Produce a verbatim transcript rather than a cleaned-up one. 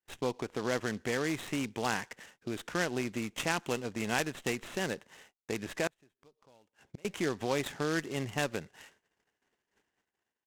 spoke with the Reverend Barry C. Black, who is currently the chaplain of the United States Senate. They discussed his book called Make Your Voice Heard in Heaven.